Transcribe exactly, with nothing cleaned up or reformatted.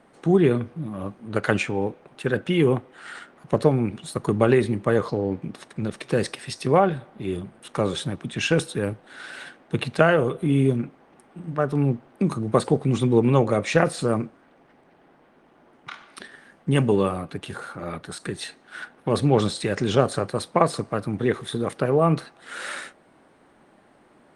Пури, э, доканчивал терапию, а потом с такой болезнью поехал в, на- в китайский фестиваль и сказочное путешествие по Китаю. И поэтому, ну, как бы, поскольку нужно было много общаться, не было таких, а, так сказать, возможностей отлежаться, отоспаться, поэтому приехав сюда, в Таиланд,